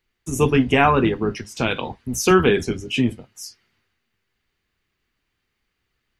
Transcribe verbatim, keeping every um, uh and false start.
is the legality of Richard's title and surveys his achievements.